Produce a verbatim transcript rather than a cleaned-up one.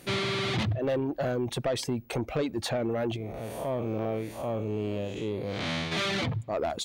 And then um, to basically complete the turnaround, you can go on, on, on, like that.